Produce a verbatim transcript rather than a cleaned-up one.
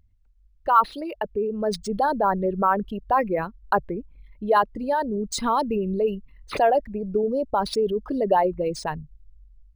ਕਾਫ਼ਲੇ ਅਤੇ ਮਸਜਿਦਾਂ ਦਾ ਨਿਰਮਾਣ ਕੀਤਾ ਗਿਆ ਅਤੇ ਯਾਤਰੀਆਂ ਨੂੰ ਛਾਂ ਦੇਣ ਲਈ ਸੜਕ ਦੇ ਦੋਵੇਂ ਪਾਸੇ ਰੁੱਖ ਲਗਾਏ ਗਏ ਸਨ।